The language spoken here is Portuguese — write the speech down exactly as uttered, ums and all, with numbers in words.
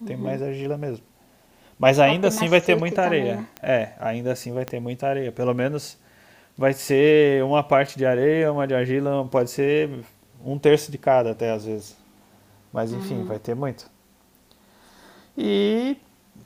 Tem uhum. mais argila mesmo. Mas ainda assim vai ter muita areia. Também, né? É, ainda assim vai ter muita areia. Pelo menos vai ser uma parte de areia, uma de argila, pode ser um terço de cada até às vezes. Mas enfim, uhum. vai ter muito. E